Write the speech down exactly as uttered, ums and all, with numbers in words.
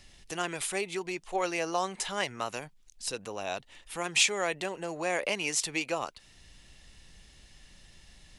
"Then I'm afraid you'll be poorly a long time, Mother," said the lad, "for I'm sure I don't know where any is to be got."